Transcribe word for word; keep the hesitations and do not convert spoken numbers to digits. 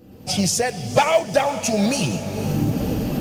He said, bow down to me